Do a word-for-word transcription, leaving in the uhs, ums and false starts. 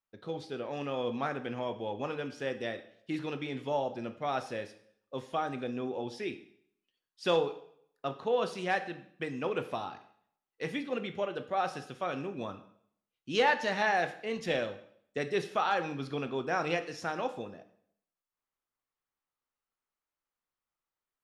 the coach or the owner, or it might have been Harbaugh, one of them said that he's going to be involved in the process of finding a new O C. So, of course, he had to be notified. If he's going to be part of the process to find a new one, he had to have intel that this firing was going to go down. He had to sign off on that.